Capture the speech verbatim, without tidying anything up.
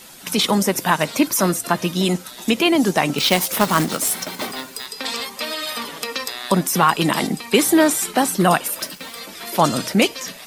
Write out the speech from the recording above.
praktisch umsetzbare Tipps und Strategien, mit denen du dein Geschäft verwandelst. Und zwar in ein Business, das läuft. Von und mit